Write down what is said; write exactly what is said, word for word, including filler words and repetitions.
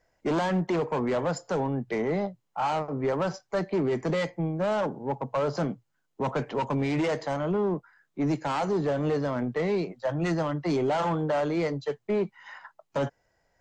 ఇలాంటి ఒక వ్యవస్థ ఉంటే ఆ వ్యవస్థకి వ్యతిరేకంగా ఒక పర్సన్, ఒక ఒక మీడియా ఛానల్ ఇది కాదు జర్నలిజం అంటే, జర్నలిజం అంటే ఇలా ఉండాలి అని చెప్పి